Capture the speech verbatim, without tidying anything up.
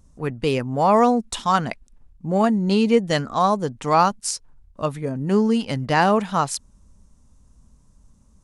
would be a moral tonic, more needed than all the draughts of your newly endowed hospital.